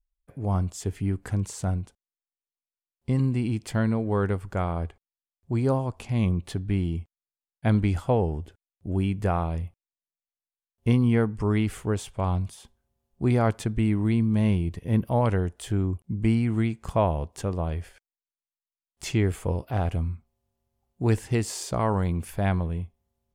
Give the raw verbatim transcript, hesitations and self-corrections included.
once if you consent. In the eternal Word of God, we all came to be, and behold, we die. In your brief response, we are to be remade in order to be recalled to life. Tearful Adam, with his sorrowing family,